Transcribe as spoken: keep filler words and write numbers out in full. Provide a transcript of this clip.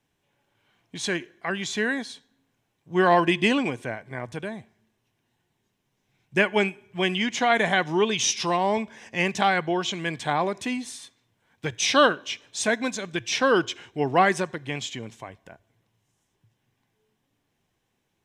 You say, are you serious? We're already dealing with that now today. That when, when you try to have really strong anti-abortion mentalities, the church, segments of the church will rise up against you and fight that.